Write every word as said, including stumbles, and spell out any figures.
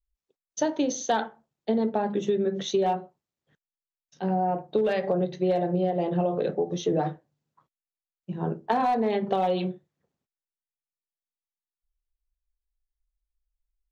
chatissa enempää kysymyksiä. Ää, tuleeko nyt vielä mieleen, haluaako joku kysyä ihan ääneen tai